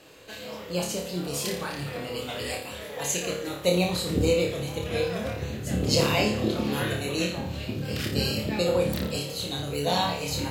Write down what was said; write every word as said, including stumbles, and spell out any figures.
Y hacía treinta y cinco años que me no había acá. Así que no teníamos un debe con este pueblo. Ya hay otro más de viejo. Este, pero bueno, esto es una novedad, es una